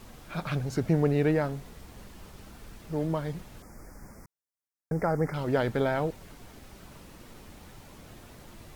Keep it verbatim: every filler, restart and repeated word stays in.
อ่านหนังสือพิมพ์วันนี้หรือยังรู้ไหมมันกลายเป็นข่าวใหญ่ไปแล้ว